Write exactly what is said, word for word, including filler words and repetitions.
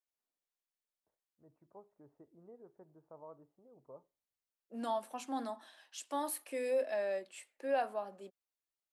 Mais tu penses que c'est inné le fait de savoir dessiner ou pas? Non, franchement, non. Je pense que euh, tu peux avoir des